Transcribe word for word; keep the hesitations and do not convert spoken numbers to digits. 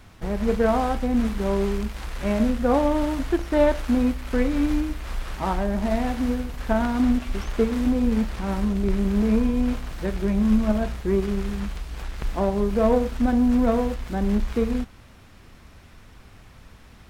Have you brought any gold, any gold to set me free? Or have you come to see me come beneath the green willow tree? Old ropeman, ropeman, see